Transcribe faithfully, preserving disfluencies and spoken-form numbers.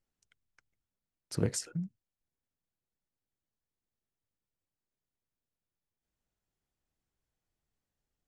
zu wechseln.